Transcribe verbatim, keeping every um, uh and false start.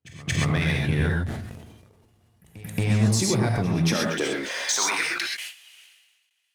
my man here. And let's see what happens when we charge it. So we